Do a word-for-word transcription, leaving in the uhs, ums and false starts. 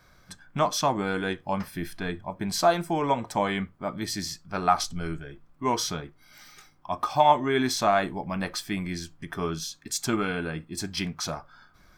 Not so early, I'm fifty. I've been saying for a long time that this is the last movie. We'll see. I can't really say what my next thing is because it's too early. It's a jinxer.